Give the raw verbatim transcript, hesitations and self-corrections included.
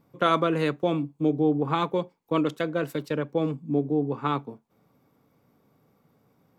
tabal he pom mo gobu hako kondo caggal feccere pom mo gobu hako